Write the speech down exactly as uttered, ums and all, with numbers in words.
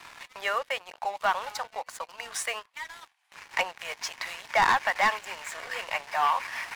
nhớ về những cố gắng trong cuộc sống mưu sinh. Anh Việt, chị Thúy đã và đang gìn giữ hình ảnh đó